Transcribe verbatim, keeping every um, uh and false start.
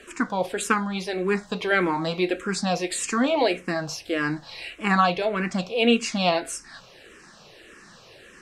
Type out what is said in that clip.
comfortable for some reason with the Dremel. Maybe the person has extremely thin skin and I don't want to take any chance